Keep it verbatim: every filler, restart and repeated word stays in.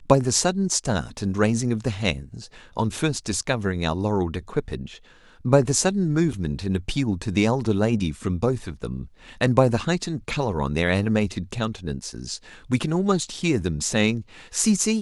By the sudden start and raising of the hands, on first discovering our laurelled equipage, by the sudden movement and appeal to the elder lady from both of them, and by the heightened colour on their animated countenances, we can almost hear them saying, "Si, si,